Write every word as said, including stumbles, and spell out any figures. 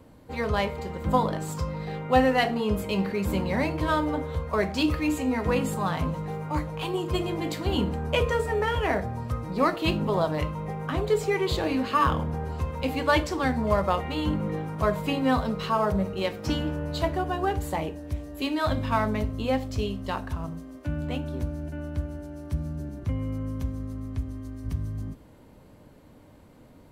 your life to the fullest, whether that means increasing your income or decreasing your waistline or anything in between. It doesn't matter. You're capable of it. I'm just here to show you how. If you'd like to learn more about me or Female Empowerment E F T, check out my website, female empowerment E F T dot com. Thank you.